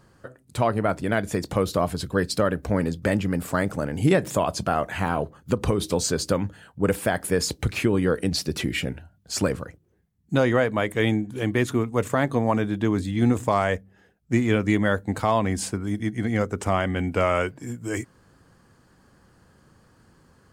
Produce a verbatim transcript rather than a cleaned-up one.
talking about the United States Post Office, a great starting point is Benjamin Franklin. And he had thoughts about how the postal system would affect this peculiar institution, slavery. No, you're right, Mike. I mean, and basically what Franklin wanted to do was unify the, you know, the American colonies, so the, you know, at the time. And uh, they